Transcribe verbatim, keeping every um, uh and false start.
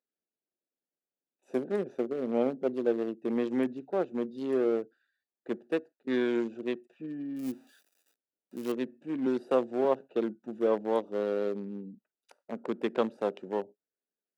C'est vrai, c'est vrai, elle m'a même pas dit la vérité. Mais je me dis quoi? Je me dis, heu, que peut-être que j'aurais pu j'aurais pu le savoir qu'elle pouvait avoir, hem, un côté comme ça, tu vois?